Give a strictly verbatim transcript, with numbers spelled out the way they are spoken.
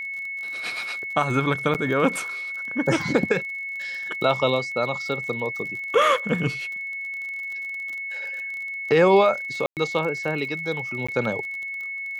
احذف لك ثلاث اجابات. لا خلاص انا خسرت النقطه دي. ايه هو السؤال ده؟ سهل جدا وفي المتناول.